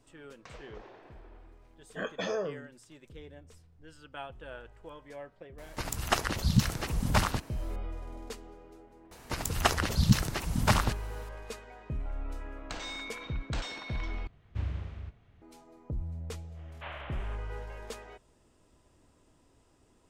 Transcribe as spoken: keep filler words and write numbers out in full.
two and two, just so you can hear and see the cadence. This is about uh, twelve yard plate rack.